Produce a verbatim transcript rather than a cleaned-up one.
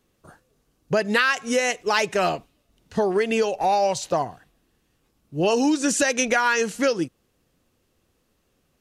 but not yet like a perennial all-star. Well, who's the second guy in Philly?